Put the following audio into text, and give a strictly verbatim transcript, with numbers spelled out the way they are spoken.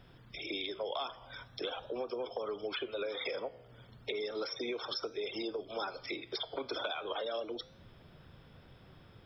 oo ah xukuumadda marka hore mooshin laga keeno ee la siiyo fursad ay iyadu maartay isku difaacdo waxyaabo lagu